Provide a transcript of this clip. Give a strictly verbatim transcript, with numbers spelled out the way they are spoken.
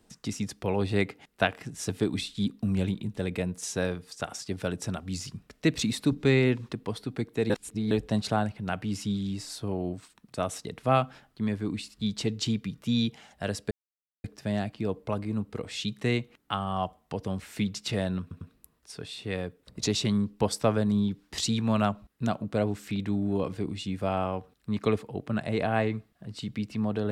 tisíc položek, tak se využití umělé inteligence v zásadě velice nabízí. Ty přístupy, ty postupy, které ten článek nabízí, jsou v zásadě dva. Tím je využití ChatGPT, respektive nějakého pluginu pro sheety a potom FeedGen, což je řešení postavené přímo na, na úpravu feedů, využívá nikoliv OpenAI, G P T modely,